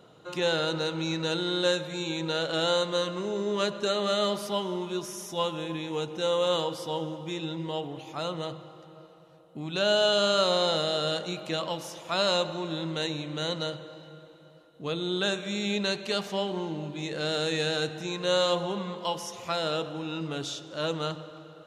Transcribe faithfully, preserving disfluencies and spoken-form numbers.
كان من الذين آمنوا وتواصوا بالصبر وتواصوا بالمرحمة أولئك أصحاب الميمنة والذين كفروا بآياتنا هم أصحاب المشأمة